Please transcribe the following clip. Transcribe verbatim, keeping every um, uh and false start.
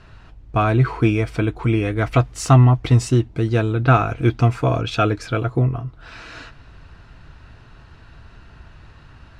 eller chef eller kollega, för att samma principer gäller där utanför kärleksrelationen.